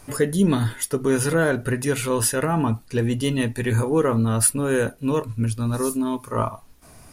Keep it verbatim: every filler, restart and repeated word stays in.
Необходимо, чтобы Израиль придерживался рамок для ведения переговоров на основе норм международного права.